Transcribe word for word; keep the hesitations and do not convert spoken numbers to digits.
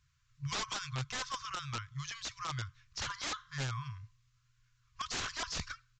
물었다는 거야. 깨서서라는 말. 요즘식으로 하면 자냐? 예요. 너 자냐 지금?